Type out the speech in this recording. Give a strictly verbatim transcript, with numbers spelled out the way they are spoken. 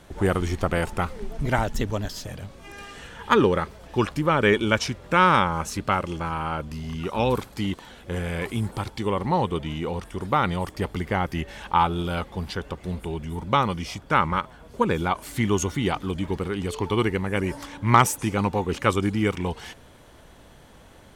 qui a Radio Città Aperta. Grazie, buonasera. Allora, coltivare la città, si parla di orti, eh, in particolar modo di orti urbani, orti applicati al concetto appunto di urbano, di città, ma qual è la filosofia? Lo dico per gli ascoltatori che magari masticano poco, è il caso di dirlo.